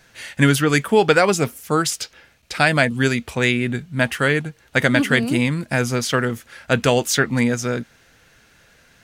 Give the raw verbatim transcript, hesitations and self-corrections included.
And it was really cool. But that was the first time I'd really played Metroid, like a Metroid mm-hmm. game, as a sort of adult, certainly as a